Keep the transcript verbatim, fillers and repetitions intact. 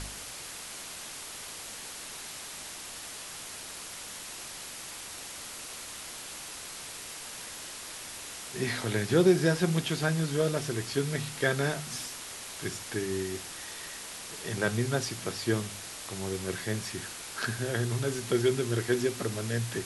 Híjole, yo desde hace muchos años veo a la selección mexicana este, en la misma situación, como de emergencia, en una situación de emergencia permanente.